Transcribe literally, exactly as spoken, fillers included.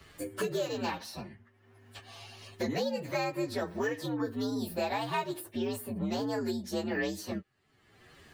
to get in action. The main advantage of working with me is that I have experience in manual lead generation